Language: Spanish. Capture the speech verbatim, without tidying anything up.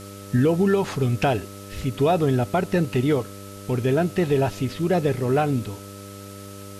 Lóbulo frontal, situado en la parte anterior, por delante de la cisura de Rolando.